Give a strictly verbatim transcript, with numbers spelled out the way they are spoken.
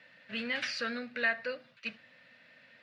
Sardinas son un plato típico.